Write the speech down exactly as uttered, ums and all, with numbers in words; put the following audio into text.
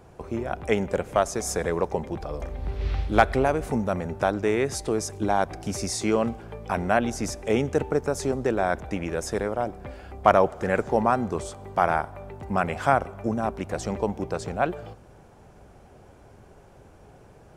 e interfaces cerebro-computador. La clave fundamental de esto es la adquisición, análisis e interpretación de la actividad cerebral para obtener comandos para manejar una aplicación computacional